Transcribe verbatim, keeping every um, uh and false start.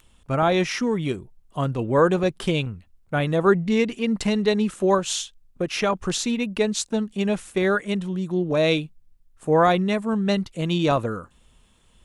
But I assure you, on the word of a king, I never did intend any force, but shall proceed against them in a fair and legal way, for I never meant any other.